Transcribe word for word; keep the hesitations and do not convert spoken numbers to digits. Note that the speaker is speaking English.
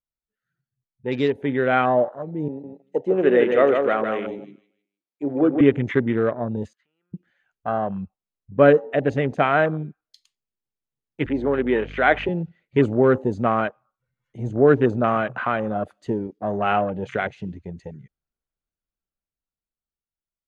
They get it figured out. I mean, at the end of the day, Jarvis Brownlee, it would be a contributor on this team. Um, but at the same time, if he's going to be a distraction, his worth is not his worth is not high enough to allow a distraction to continue.